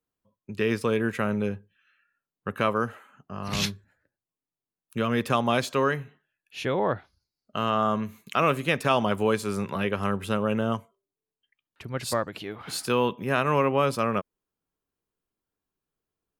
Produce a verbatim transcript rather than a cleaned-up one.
days later trying to recover. Um, you want me to tell my story? Sure. Um, I don't know if you can't tell, my voice isn't like one hundred percent right now. Too much barbecue. Still, yeah, I don't know what it was. I don't know.